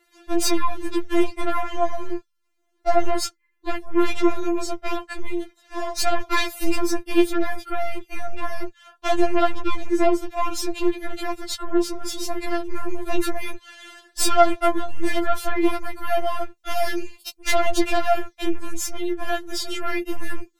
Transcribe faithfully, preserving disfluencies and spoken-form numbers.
And so on the debate in our home. Almost like my drama was about coming outside my fields and age and ninth grade and I didn't like to do it because I was the Protestant kid in a Catholic school, so this was like an abnormal thing for me. So I, I will never forget my grandma um, trying to kind of convince me that this is right, and then